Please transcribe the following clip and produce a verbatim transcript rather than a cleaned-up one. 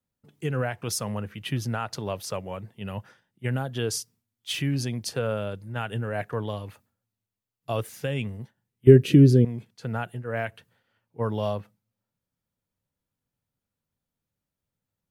interact with someone, if you choose not to love someone, you know, you're not just choosing to not interact or love a thing. You're choosing to not interact or love